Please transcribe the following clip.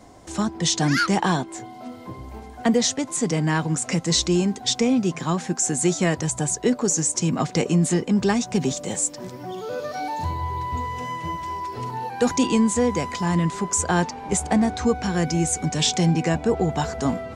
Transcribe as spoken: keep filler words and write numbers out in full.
Fortbestand der Art. An der Spitze der Nahrungskette stehend, stellen die Graufüchse sicher, dass das Ökosystem auf der Insel im Gleichgewicht ist. Doch die Insel der kleinen Fuchsart ist ein Naturparadies unter ständiger Beobachtung.